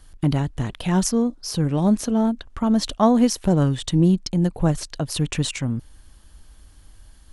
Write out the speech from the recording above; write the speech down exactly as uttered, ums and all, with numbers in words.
And at that castle Sir Launcelot promised all his fellows to meet in the quest of Sir Tristram.